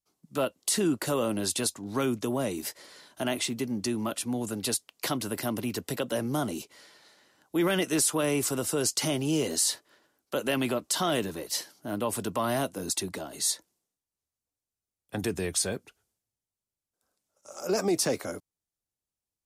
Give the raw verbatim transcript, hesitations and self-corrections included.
But two co-owners just rode the wave, and actually didn't do much more than just come to the company to pick up their money. We ran it this way for the first ten years, but then we got tired of it and offered to buy out those two guys. And did they accept? Uh, let me take over.